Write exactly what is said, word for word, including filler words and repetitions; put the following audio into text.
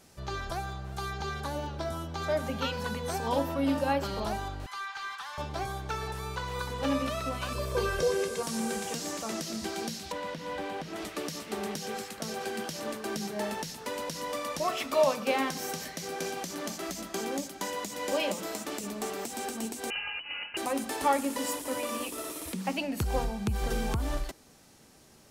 Sorry if the game's a bit slow for you guys, but I'm gonna be playing for Portugal and we're just starting to. We're just starting to and, uh, Portugal against Wales. My, my target is three. I think the score will be three one.